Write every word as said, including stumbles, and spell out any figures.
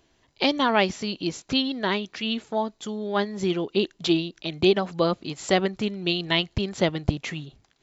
N R I C is T nine three four two one zero eight J and date of birth is seventeen May nineteen seventy three.